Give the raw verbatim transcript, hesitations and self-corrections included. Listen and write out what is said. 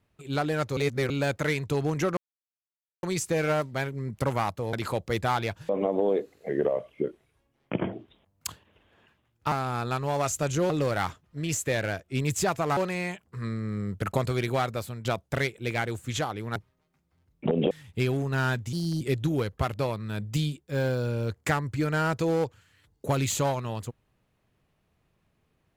l'allenatore del Trento. Buongiorno mister, ben trovato di Coppa Italia. Buongiorno a voi e grazie. Ah, la nuova stagione. Allora, mister, iniziata la stagione, mh, per quanto vi riguarda sono già tre le gare ufficiali, una Buongiorno. e una di e due, pardon, di eh, campionato. Quali sono insomma,